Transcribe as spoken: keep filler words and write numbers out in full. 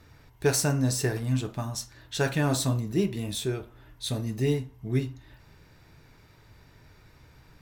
Personne ne sait rien, je pense. Chacun a son idée, bien sûr. Son idée, oui.